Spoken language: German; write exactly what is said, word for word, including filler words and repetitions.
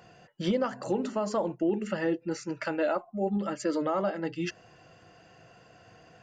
Je nach Grundwasser- und Bodenverhältnissen kann der Erdboden als saisonaler Energiespeicher